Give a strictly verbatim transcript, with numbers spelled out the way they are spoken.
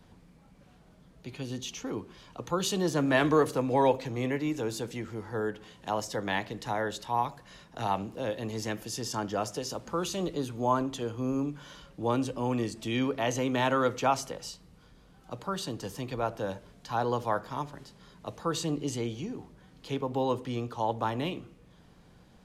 Because it's true. A person is a member of the moral community. Those of you who heard Alistair McIntyre's talk um, uh, and his emphasis on justice, a person is one to whom one's own is due as a matter of justice. A person, to think about the title of our conference, a person is a you, capable of being called by name.